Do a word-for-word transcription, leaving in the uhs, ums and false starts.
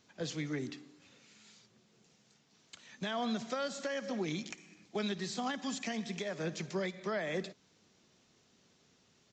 as we read. Now, on the first day of the week, when the disciples came together to break bread,